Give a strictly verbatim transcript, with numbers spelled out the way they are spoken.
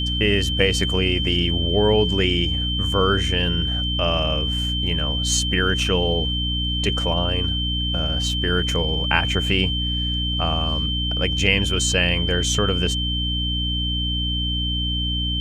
is basically the worldly version of, you know, spiritual decline, uh, spiritual atrophy. Um, like James was saying, there's sort of this